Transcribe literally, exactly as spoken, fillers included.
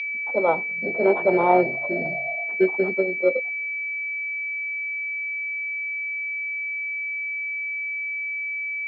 sei lá, internacionais, assim, dessas brasileiras.